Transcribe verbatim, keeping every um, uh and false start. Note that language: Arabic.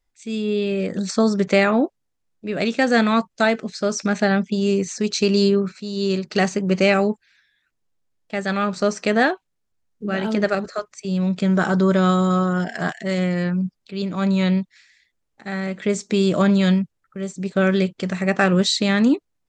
الصوص بتاعه بيبقى ليه كذا نوع تايب اوف صوص، مثلا في سويت شيلي وفي الكلاسيك بتاعه، كذا نوع صوص كده. وبعد كده بقى بتحطي ممكن بقى ذرة، جرين اونيون، كريسبي اونيون، كريسبي كارليك، كده حاجات على الوش يعني.